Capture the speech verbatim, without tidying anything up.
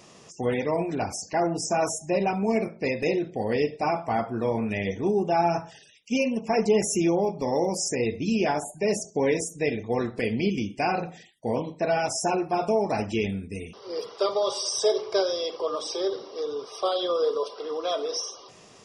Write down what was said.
fueron las causas de la muerte del poeta Pablo Neruda, quien falleció doce días después del golpe militar contra Salvador Allende. Estamos cerca de conocer el fallo de los tribunales